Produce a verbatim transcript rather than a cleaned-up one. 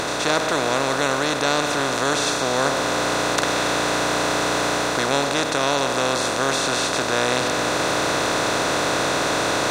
chapter one. We're going to read down through verse four. We won't get to all of those verses today.